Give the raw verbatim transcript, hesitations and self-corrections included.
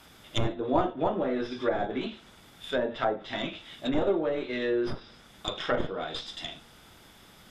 And the one, one way is the gravity-fed type tank, and the other way is a pressurized tank.